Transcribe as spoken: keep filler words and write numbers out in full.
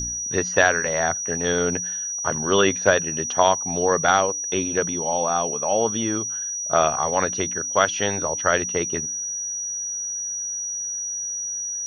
this Saturday afternoon. I'm really excited to talk more about A E W All Out with all of you. Uh, I want to take your questions. I'll try to take it.